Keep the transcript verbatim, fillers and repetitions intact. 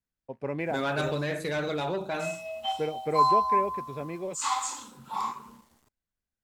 Pero mira, me van a poner cigarro en la boca. Pero, pero yo creo que tus amigos